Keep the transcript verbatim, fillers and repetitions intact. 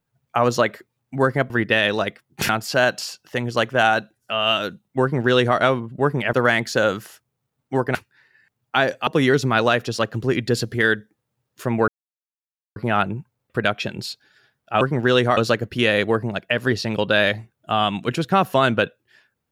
I was like working up every day, like on sets, things like that, uh, working really hard. I was working at the ranks of working. I, a couple of years of my life just like completely disappeared from work, working on productions. Uh, working really hard. I was like a P A working like every single day, um, which was kind of fun, but